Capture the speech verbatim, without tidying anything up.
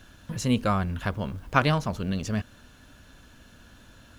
รัชนีกรครับผมพักที่ห้องสองศูนย์หนึ่งใช่ไหม